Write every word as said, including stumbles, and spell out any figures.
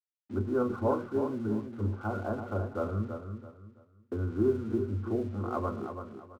Mit ihren Vorschlägen bin ich zum Teil einverstanden, in wesentlichen Punkten aber nicht.